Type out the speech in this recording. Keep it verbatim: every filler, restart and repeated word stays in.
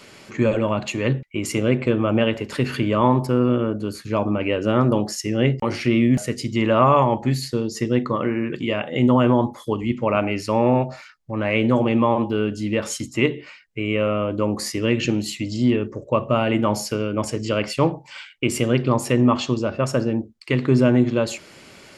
plus à l'heure actuelle. Et c'est vrai que ma mère était très friande euh, de ce genre de magasin. Donc c'est vrai, j'ai eu cette idée-là. En plus, euh, c'est vrai qu'il y a énormément de produits pour la maison. On a énormément de diversité. Et euh, donc c'est vrai que je me suis dit, euh, pourquoi pas aller dans ce, dans cette direction. Et c'est vrai que l'enseigne marché aux affaires, ça faisait quelques années que je la suis.